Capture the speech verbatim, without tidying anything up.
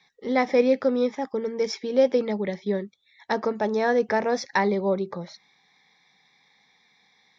La feria comienza con un desfile de inauguración, acompañado de carros alegóricos.